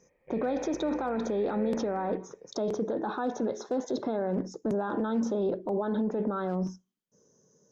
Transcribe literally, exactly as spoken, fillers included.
The greatest authority on meteorites stated that the height of its first appearance was about ninety or one hundred miles.